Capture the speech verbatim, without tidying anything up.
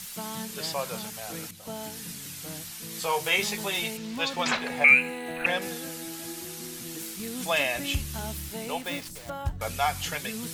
This saw doesn't matter. So, so basically, this one's trimmed flange, no base band. I'm not trimming.